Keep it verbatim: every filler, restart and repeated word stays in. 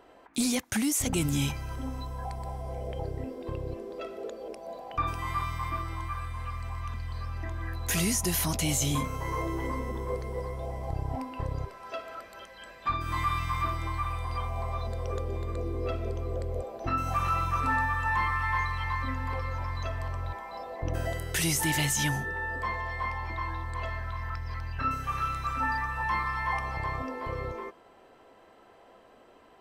Il y a plus à gagner. Plus de fantaisie. Plus d'évasion.